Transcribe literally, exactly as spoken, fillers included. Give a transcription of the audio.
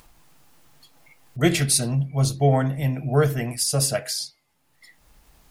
Richardson was born in Worthing, Sussex.